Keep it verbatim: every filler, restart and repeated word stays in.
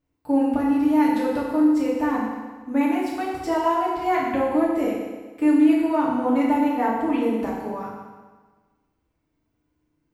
Company ᱨᱮᱭᱟᱜ ᱡᱚᱛᱚᱠᱷᱚᱱ ᱪᱮᱛᱟᱱ ᱢᱮᱱᱮᱡᱢᱮᱱᱴ ᱪᱟᱞᱟᱣᱮᱱ ᱨᱮᱭᱟᱜ ᱰᱚᱜᱚᱨ ᱛᱮ ᱠᱟᱹᱢᱤᱭᱟᱹ ᱠᱚᱣᱟᱜ ᱢᱚᱱᱮ ᱫᱟᱲᱮ ᱨᱟᱹᱯᱩᱫ ᱞᱮᱱ ᱛᱟᱠᱚᱣᱟ ᱾